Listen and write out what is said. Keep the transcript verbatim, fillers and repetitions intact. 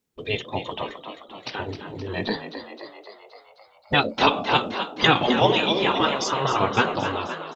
Bir komputer kendileri. Ya, ya, ya, ya, ya onu iyi yapan insanlar var. Ben de onlardan.